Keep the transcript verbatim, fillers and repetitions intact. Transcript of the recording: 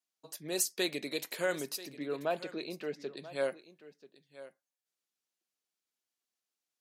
Miss Piggy to get Kermit to be romantically interested in her.